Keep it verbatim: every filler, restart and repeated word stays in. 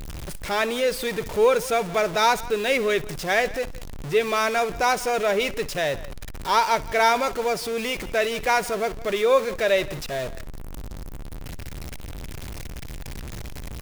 स्थानीय सुदिखोर सब बर्दाश्त नहि होइत छथि जे मानवतासँ रहित छथि आ आक्रामक वसूलीक तरीका सभक प्रयोग करैत छथि।